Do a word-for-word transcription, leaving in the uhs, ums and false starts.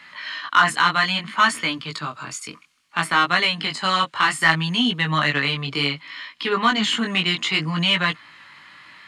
از اولین فصل این کتاب هستیم. فصل اول این کتاب پس زمینه‌ای به ما ارائه میده که به ما نشون میده چگونه و